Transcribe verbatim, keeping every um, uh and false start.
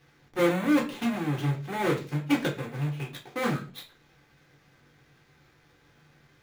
There are more keywords in Florida than Ithaca when it hits corners.